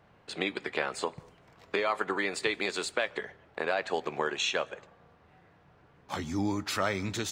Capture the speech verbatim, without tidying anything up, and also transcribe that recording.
Meet with the council. They offered to reinstate me as a Spectre, and I told them where to shove it. Are you trying to